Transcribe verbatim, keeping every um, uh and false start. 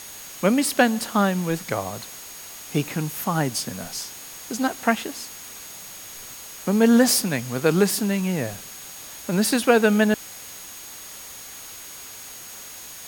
When we spend time with God, he confides in us. Isn't that precious? When we're listening with a listening ear. And this is where the ministry